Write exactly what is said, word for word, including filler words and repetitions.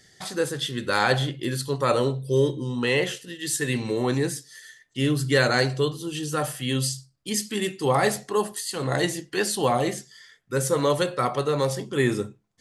parte dessa atividade, eles contarão com um mestre de cerimônias que os guiará em todos os desafios espirituais, profissionais e pessoais dessa nova etapa da nossa empresa.